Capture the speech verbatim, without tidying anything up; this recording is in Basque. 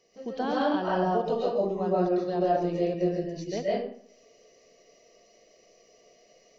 Utan, ala boto kopurua lortu behar dute independentisten.